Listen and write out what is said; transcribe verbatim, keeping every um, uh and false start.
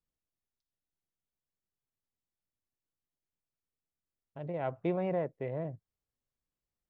अरे आप भी वहीं रहते हैं?